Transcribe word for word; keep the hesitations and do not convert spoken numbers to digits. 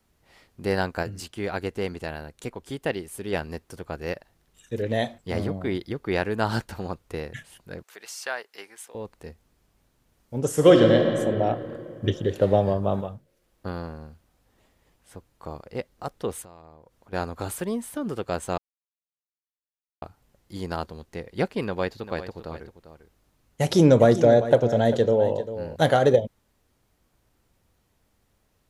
で、なんかうん。時給上げてみたいな結構聞いたりするやん、ネットとかで。するね。いや、よく、うん。よくやるなと思って、なんかプレッシャーえぐそうって。ほんとすごいよね。そんな、できる人、バンバンバンバン。うん、そっか。え、あとさ、俺あのガソリンスタンドとかさ、いいなと思って、夜勤のバイトとかやったことある？夜勤のバイトはやったことないけど、うん。なんかあれだよね。